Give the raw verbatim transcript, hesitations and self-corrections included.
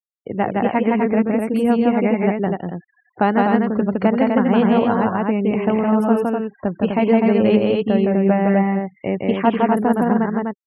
لا في حاجات ركز فيها وفي حاجات لا. فانا انا كنت بتكلم معاها وقعدت يعني احاول اوصل طب في حاجه زي ايه طيب في حد مثلا عمل